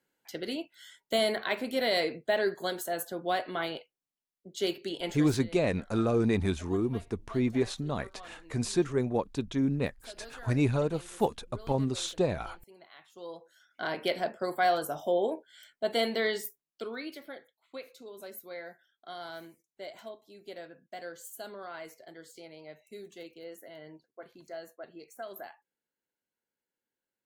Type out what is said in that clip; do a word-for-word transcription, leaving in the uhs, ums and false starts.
activity, then I could get a better glimpse as to what might Jake be interested in. He was again alone in his room of the previous night, considering what to do next, when he heard a foot upon the stair. The actual uh, GitHub profile as a whole, but then there's three different quick tools, I swear, um, that help you get a better summarized understanding of who Jake is and what he does, what he excels at.